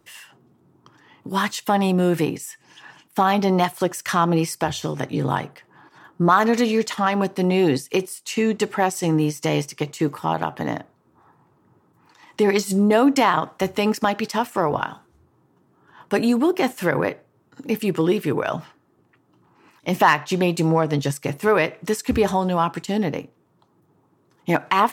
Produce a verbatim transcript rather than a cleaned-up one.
Watch funny movies. Find a Netflix comedy special that you like. Monitor your time with the news. It's too depressing these days to get too caught up in it. There is no doubt that things might be tough for a while, but you will get through it if you believe you will. In fact, you may do more than just get through it. This could be a whole new opportunity. You know, after